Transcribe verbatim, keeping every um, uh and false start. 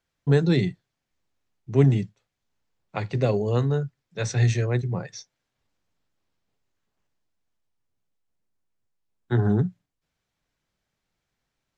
Amendoim, bonito. Aqui da Uana, essa região é demais. Uhum.